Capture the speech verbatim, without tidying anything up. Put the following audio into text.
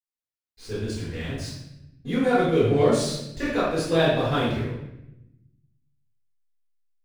said Mister Dance. "You have a good horse. Take up this lad behind you."